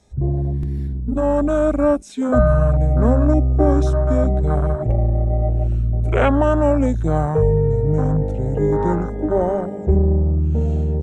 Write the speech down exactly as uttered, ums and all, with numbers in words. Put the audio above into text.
Non è razionale, non lo puoi spiegare. Tremano le gambe mentre ride il cuore.